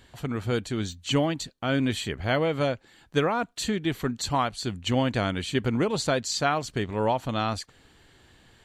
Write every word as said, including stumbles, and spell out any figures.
often referred to as joint ownership. However, there are two different types of joint ownership, and real estate salespeople are often asked,